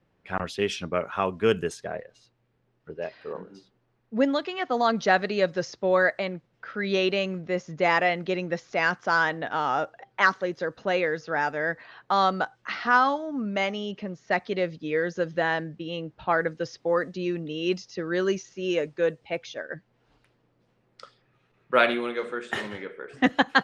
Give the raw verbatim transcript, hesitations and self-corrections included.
conversation about how good this guy is or that girl is. When looking at the longevity of the sport and creating this data and getting the stats on uh, athletes or players rather, um, how many consecutive years of them being part of the sport do you need to really see a good picture? Brian, you want to go first? Or you want me to go first?